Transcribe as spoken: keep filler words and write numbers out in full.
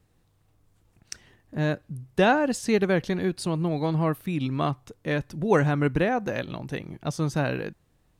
Eh, där ser det verkligen ut som att någon har filmat ett Warhammer-bräde eller någonting. Alltså en så här